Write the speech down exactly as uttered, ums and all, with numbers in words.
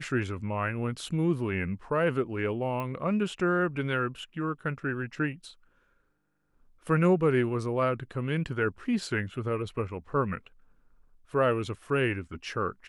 luxuries of mine went smoothly and privately along, undisturbed in their obscure country retreats, for nobody was allowed to come into their precincts without a special permit, for I was afraid of the church.